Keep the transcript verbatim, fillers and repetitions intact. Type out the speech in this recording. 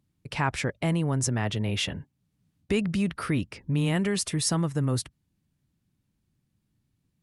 to capture anyone's imagination. Big Butte Creek meanders through some of the most